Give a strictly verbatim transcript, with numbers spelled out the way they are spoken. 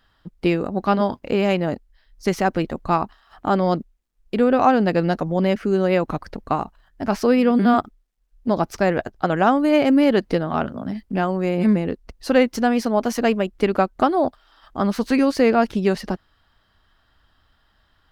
っていう他の エーアイ の生成アプリとか、あの、いろいろあるんだけど、なんかモネ風の絵を描くとか、なんかそういういろんなのが使える、うん、あの、ランウェイ エムエル っていうのがあるのね。ランウェイ エムエル って。うん、それ、ちなみにその私が今行ってる学科の、あの、卒業生が起業してた。